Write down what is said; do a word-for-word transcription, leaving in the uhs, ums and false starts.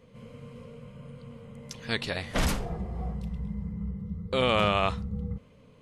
Okay. Uh.